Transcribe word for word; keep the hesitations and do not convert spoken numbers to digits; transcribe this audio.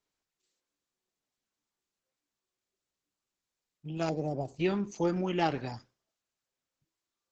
La grabación fue muy larga.